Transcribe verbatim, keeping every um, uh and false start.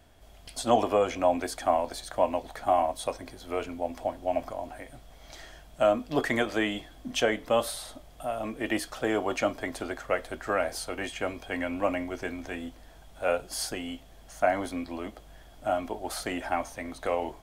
It's an older version on this card. This is quite an old card, so I think it's version one point one I've got on here. Um, looking at the Jade bus, um, it is clear we're jumping to the correct address, so it is jumping and running within the uh, C one thousand loop, um, but we'll see how things go